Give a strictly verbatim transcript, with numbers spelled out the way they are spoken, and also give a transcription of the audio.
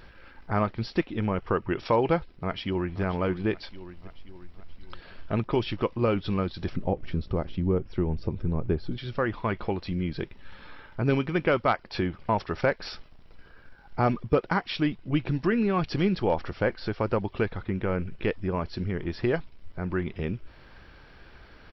and I can stick it in my appropriate folder. I actually already downloaded it. And of course you've got loads and loads of different options to actually work through on something like this, which is very high quality music. And then we're going to go back to After Effects. Um, but actually we can bring the item into After Effects. So if I double click, I can go and get the item. Here it is here, and bring it in.